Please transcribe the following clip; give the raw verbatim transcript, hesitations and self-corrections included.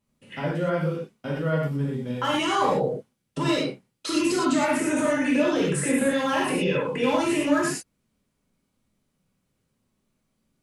I drive a, I drive a minivan. I know, but please don't drive through the front of the buildings because they're gonna laugh at you. The only thing worse